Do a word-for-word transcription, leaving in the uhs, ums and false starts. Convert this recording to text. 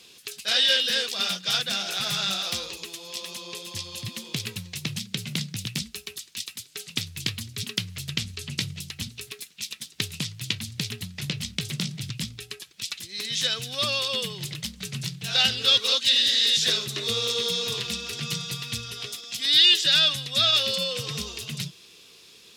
ẹyẹ lè pa kádàrá o. kì í ṣe wo Dandogo kì í ṣe wo kì í ṣe wo.